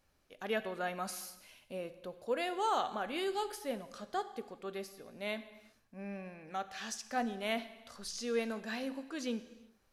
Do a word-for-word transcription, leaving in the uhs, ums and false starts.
ありがとうございます。えーと、これは、まあ、留学生の方ってことですよね。うん、まあ確かにね、年上の外国人